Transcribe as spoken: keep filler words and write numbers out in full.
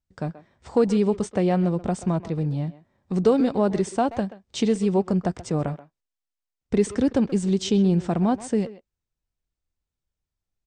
в ходе его постоянного просматривания в доме у адресата через его контактера. При скрытом извлечении информации